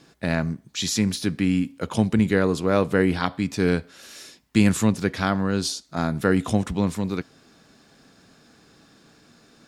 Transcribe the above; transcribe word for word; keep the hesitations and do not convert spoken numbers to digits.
Um, she seems to be a company girl as well, very happy to be in front of the cameras and very comfortable in front of the